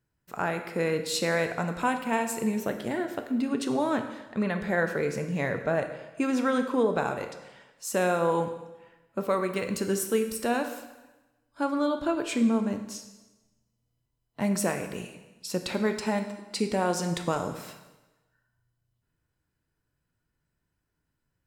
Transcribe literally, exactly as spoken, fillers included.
if I could share it on the podcast. And he was like, yeah, fucking do what you want. I mean, I'm paraphrasing here, but he was really cool about it. So before we get into the sleep stuff, have a little poetry moment. Anxiety, September tenth, two thousand twelve.